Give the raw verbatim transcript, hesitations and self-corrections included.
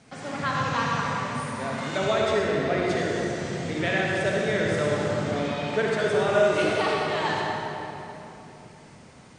So we're having a bad practice. Yeah. No, why cheer? Why do you cheer? You've been out for seven years, so you know, could have chosen a lot of